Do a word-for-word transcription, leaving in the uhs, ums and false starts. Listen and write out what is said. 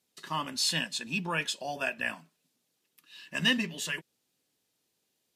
common sense, and he breaks all that down. And then people say,